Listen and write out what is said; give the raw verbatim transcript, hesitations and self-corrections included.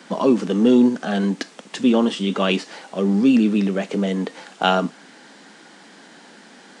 over the moon. And to be honest with you guys, I really really recommend um,